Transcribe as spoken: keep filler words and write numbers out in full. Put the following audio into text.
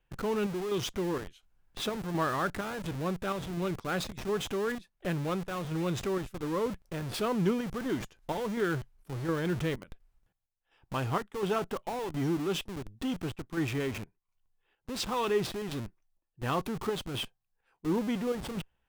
Conan Doyle stories, some from our archives and one thousand one classic short stories and one thousand one stories for the road, and some newly produced, all here for your entertainment. My heart goes out to all of you who listen with deepest appreciation. This holiday season, now through Christmas, we will be doing some